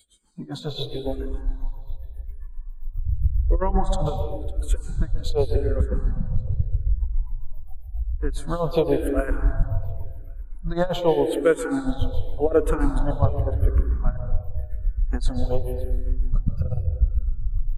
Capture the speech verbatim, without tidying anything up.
I guess this is the one. We're almost to the certain thickness of the airframe. It's relatively flat. The actual specimen is a lot of times not perfectly flat. It's some waves. But uh,